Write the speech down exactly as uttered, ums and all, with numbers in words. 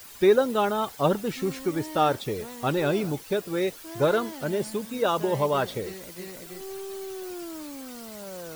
તેલંગાણા અર્ધશુષ્ક વિસ્તાર છે અને અહીં મુખ્યત્વે ગરમ અને સૂકી આબોહવા છે.